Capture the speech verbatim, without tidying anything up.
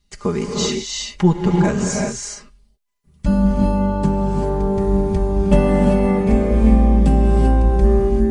Putokaz.